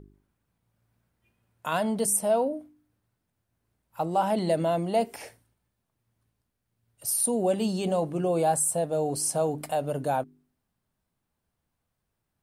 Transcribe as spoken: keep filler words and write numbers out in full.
አንድ ሰው አላህን ለማምለክ እሱ ወልይ ነው ብሎ ያሰበው ሰው ቀብር ጋር